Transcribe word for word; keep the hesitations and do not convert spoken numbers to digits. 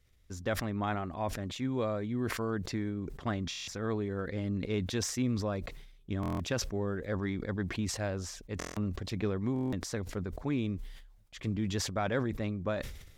is definitely mine on offense. You uh, you referred to playing chess earlier, and it just seems like, you know, on a chessboard, every every piece has its own particular movement, except for the queen, which can do just about everything. But